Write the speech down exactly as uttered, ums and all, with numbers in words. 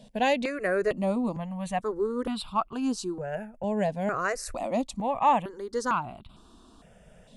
But I do know that no woman was ever wooed as hotly as you were, or ever, I swear it, more ardently desired.